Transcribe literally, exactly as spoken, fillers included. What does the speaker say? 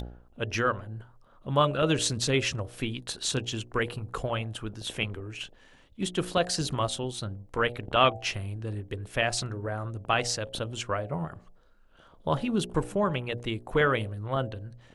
a German, among other sensational feats such as breaking coins with his fingers, used to flex his muscles and break a dog chain that had been fastened around the biceps of his right arm. While he was performing at the aquarium in London,